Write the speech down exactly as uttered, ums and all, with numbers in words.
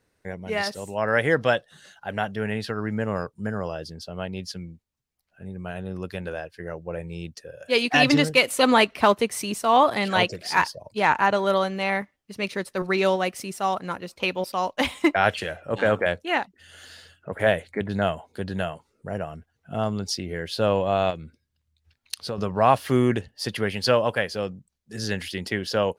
I got my yes. distilled water right here, but I'm not doing any sort of remineral mineralizing. So I might need some, I need to, I need to look into that, figure out what I need to. Yeah. You can even just it. get some like Celtic sea salt and Celtic like, add, salt. yeah, add a little in there. Just make sure it's the real like sea salt and not just table salt. Gotcha. Okay. Okay. Yeah. Okay. Good to know. Good to know. Right on. Um, let's see here. So, um, so the raw food situation. So, okay. So this is interesting too. So